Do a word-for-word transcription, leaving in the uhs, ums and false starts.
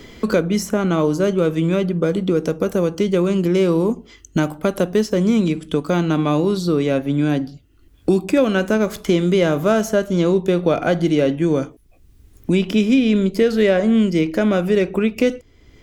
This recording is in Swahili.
kabisa na wauzaji wa vinywaji baridi watapata wateja wengi leo na kupata pesa nyingi kutokana na mauzo ya vinywaji. Ukiwa unataka kutembea, vaa shati nyeupe kwa ajili ya jua. Wiki hii michezo ya nje kama vile cricket,